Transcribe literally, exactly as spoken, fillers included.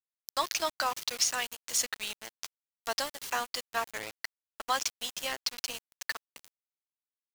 Not long after signing this agreement, Madonna founded Maverick, a multimedia entertainment company.